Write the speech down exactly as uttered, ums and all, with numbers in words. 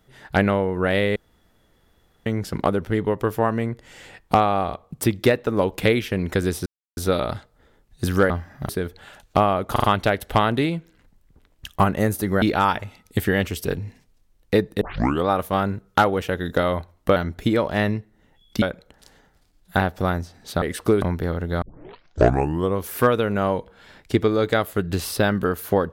I know Ray, some other people are performing. Uh, to get the location, because this is uh is very expensive. Uh, contact Pondy on Instagram. P I if you're interested. It it's a lot of fun. I wish I could go, but I'm P O N D. But I have plans, so exclusive. I won't be able to go. On a little further note, keep a lookout for December fourteenth.